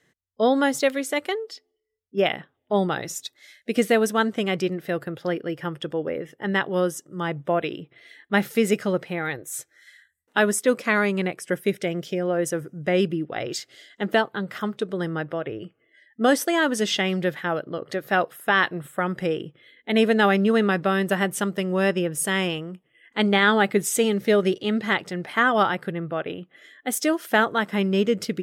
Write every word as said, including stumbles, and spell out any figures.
almost every second. Yeah, almost. Because there was one thing I didn't feel completely comfortable with, and that was my body, my physical appearance. I was still carrying an extra fifteen kilos of baby weight and felt uncomfortable in my body. Mostly I was ashamed of how it looked. It felt fat and frumpy. And even though I knew in my bones I had something worthy of saying, and now I could see and feel the impact and power I could embody, I still felt like I needed to be